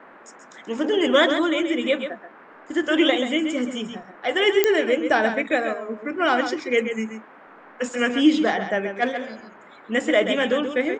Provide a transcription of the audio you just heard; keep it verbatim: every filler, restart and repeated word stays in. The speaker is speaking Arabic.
المفروض ان الولد هو اللي ينزل يجيبها. انت تقولي لا انزلي انت هاتيها. عايزه اقول لك انا بنت على فكره، انا المفروض ما اعملش الحاجات دي، بس ما فيش بقى. انت بتكلم الناس القديمه دول، فاهم؟